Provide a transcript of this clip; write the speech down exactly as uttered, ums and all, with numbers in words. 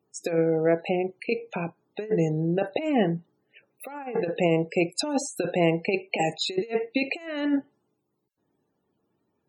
Stir a pancake, pop it in the pan. Fry the pancake, toss the pancake, catch it if you can.